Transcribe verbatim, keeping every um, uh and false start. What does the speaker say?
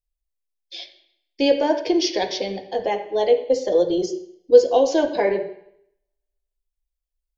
The above construction of athletic facilities was also part of